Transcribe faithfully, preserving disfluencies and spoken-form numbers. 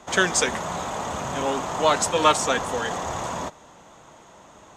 turn signal. It'll watch the left side for you.